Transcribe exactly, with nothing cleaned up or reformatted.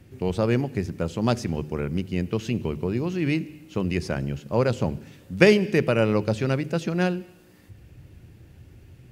Todos sabemos que el plazo máximo por el mil quinientos cinco del Código Civil son diez años. Ahora son veinte para la locación habitacional,